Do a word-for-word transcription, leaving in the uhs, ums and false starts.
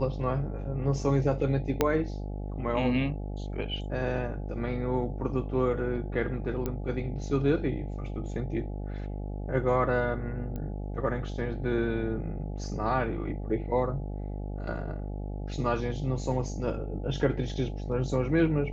não é? Não são exatamente iguais, como é óbvio. Uhum. Uh, também o produtor quer meter ali um bocadinho do seu dedo e faz todo sentido. Agora, agora em questões de cenário e por aí fora, uh, personagens não são as, as características dos personagens são as mesmas,